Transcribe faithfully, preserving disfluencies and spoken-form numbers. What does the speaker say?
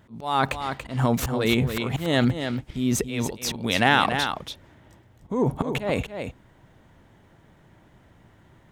block, and hopefully for him, he's able to win out. Ooh, okay.